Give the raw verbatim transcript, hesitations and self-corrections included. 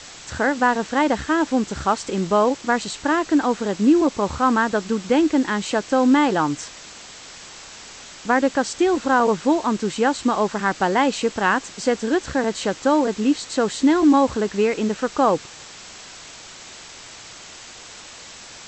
waren vrijdagavond te gast in Bo, waar ze spraken over het nieuwe programma dat doet denken aan Château Meiland. Waar de kasteelvrouwen vol enthousiasme over haar paleisje praat, zet Rutger het château het liefst zo snel mogelijk weer in de verkoop.